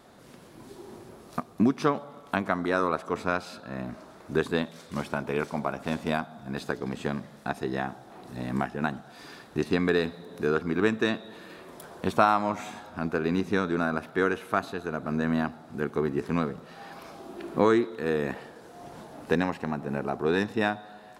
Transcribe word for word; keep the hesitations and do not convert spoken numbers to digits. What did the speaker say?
Mucho han cambiado las cosas eh, desde nuestra anterior comparecencia en esta comisión hace ya eh, más de un año. Diciembre de dos mil veinte estábamos ante el inicio de una de las peores fases de la pandemia del COVID diecinueve. Hoy eh, tenemos que mantener la prudencia,